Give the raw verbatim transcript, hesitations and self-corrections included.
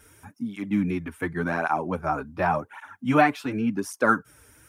you do need to figure that out without a doubt. You actually need to start